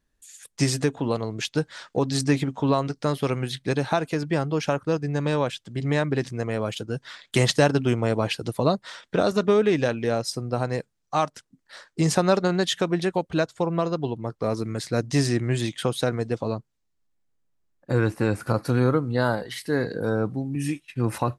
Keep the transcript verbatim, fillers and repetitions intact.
dizide kullanılmıştı. O dizideki bir kullandıktan sonra müzikleri herkes bir anda o şarkıları dinlemeye başladı. Bilmeyen bile dinlemeye başladı. Gençler de duymaya başladı falan. Biraz da böyle ilerliyor aslında. Hani artık insanların önüne çıkabilecek o platformlarda bulunmak lazım. Mesela dizi, müzik, sosyal medya falan. Evet evet katılıyorum. Ya işte e, bu müzik